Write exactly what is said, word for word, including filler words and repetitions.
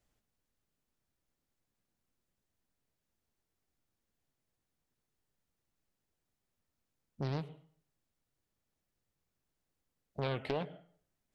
Mhm. Ja, okay.